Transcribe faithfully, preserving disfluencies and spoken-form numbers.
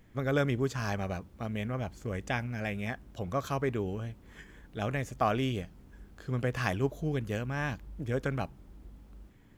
มันก็เริ่มมีผู้ชายมาแบบมาเม้นว่าแบบสวยจังอะไรเงี้ยผมก็เข้าไปดูแล้วในสตอรี่อ่ะคือมันไปถ่ายรูปคู่กันเยอะมากเยอะจนแบบ